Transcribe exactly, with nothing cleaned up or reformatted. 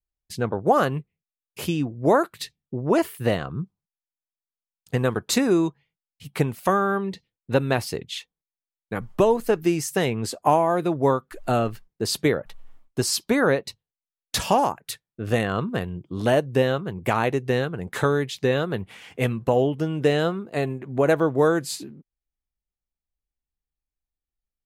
So number one, he worked with them. And number two, he confirmed the message. Now, both of these things are the work of the Spirit. The Spirit taught them and led them and guided them and encouraged them and emboldened them and whatever words